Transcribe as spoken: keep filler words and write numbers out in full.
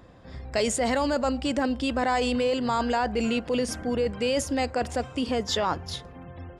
कई शहरों में बम की धमकी भरा ईमेल मामला, दिल्ली पुलिस पूरे देश में कर सकती है जांच।